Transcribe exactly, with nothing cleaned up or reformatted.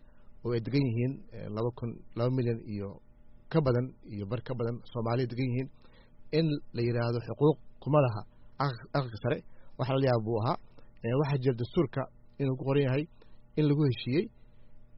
oo ay degan yihiin laba kun laba milyan iyo ka badan iyo bar ka badan Soomaaliya degan yihiin in la yiraahdo xuquuq kuma laha aqalka sare waxa la yaabo ahaa waxa jira dastuurka inuu ku qoran yahay in lagu heshiiyay